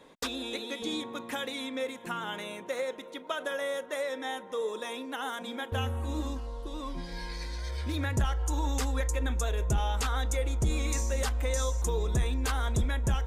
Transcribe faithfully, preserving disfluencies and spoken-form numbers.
एक जीप खड़ी मेरी थाने दे बिच बदले दे मैं दो लाइना नी मैं डाकू नी मैं डाकू एक नंबर दा हाँ जेड़ी चीज आखे ओ खो लाइना नी मैं डाकू।